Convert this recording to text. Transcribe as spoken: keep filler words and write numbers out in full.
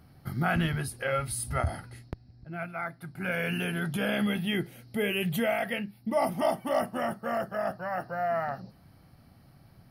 My name is Elf Spark, and I'd like to play a little game with you, Bearded Dragon.